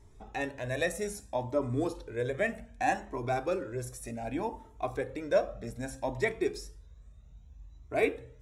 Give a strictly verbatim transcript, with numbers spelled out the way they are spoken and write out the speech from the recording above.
an analysis of the most relevant and probable risk scenario affecting the business objectives, right?